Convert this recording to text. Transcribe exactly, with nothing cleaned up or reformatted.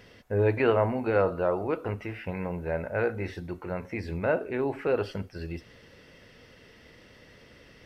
Dagi dɣa mmugreɣ-d aɛewwiq n tifin n umdan ara d-isdukklen tizemmar i ufares n tezlit.